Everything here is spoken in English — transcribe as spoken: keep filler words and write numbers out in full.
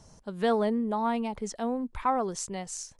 a villain gnawing at his own powerlessness.